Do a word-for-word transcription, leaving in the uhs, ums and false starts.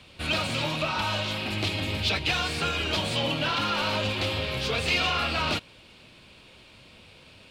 Fleurs sauvages, chacun selon son âge, choisira la